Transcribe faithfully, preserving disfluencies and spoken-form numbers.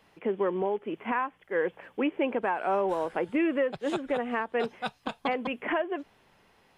because we're multitaskers, we think about, oh, well, if I do this, this is going to happen. And because of